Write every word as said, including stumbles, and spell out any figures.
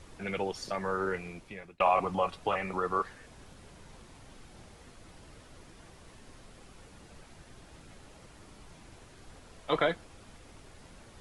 in the middle of summer, and you know the dog would love to play in the river. Okay.